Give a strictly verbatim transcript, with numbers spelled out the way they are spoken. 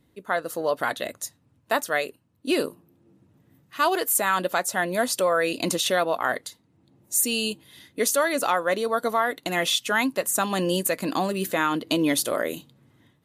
be part of the Full Well Project. That's right, you. How would it sound if I turn your story into shareable art? See, your story is already a work of art, and there's strength that someone needs that can only be found in your story.